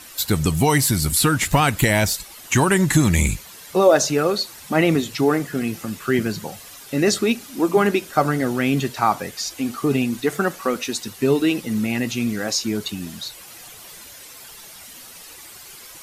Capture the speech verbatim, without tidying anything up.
Of the Voices of Search podcast, Jordan Cooney. Hello, S E Os. My name is Jordan Cooney from Previsible. And this week, we're going to be covering a range of topics, including different approaches to building and managing your S E O teams.